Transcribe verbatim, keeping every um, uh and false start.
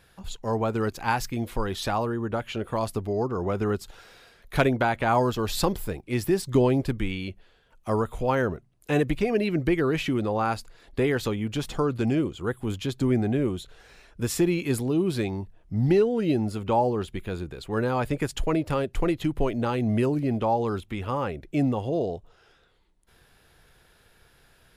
or whether it's asking for a salary reduction across the board, or whether it's cutting back hours or something. Is this going to be a requirement? And it became an even bigger issue in the last day or so. You just heard the news. Rick was just doing the news. The city is losing millions of dollars because of this. We're now, I think it's twenty-two point nine million dollars behind in the hole.